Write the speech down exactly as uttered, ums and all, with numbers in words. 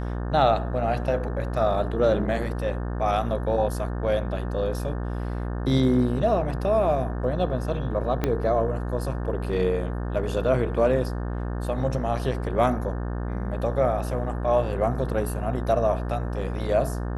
nada, bueno, a esta época, a esta altura del mes, viste, pagando cosas, cuentas y todo eso. Y nada, me estaba poniendo a pensar en lo rápido que hago algunas cosas porque las billeteras virtuales son mucho más ágiles que el banco. Me toca hacer unos pagos del banco tradicional y tarda bastantes días.